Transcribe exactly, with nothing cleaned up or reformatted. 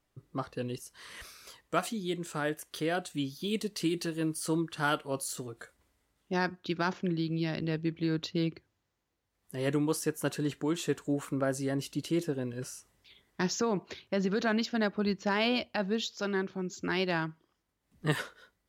Macht ja nichts. Buffy jedenfalls kehrt wie jede Täterin zum Tatort zurück. Ja, die Waffen liegen ja in der Bibliothek. Naja, du musst jetzt natürlich Bullshit rufen, weil sie ja nicht die Täterin ist. Ach so, ja, sie wird auch nicht von der Polizei erwischt, sondern von Snyder. Ja.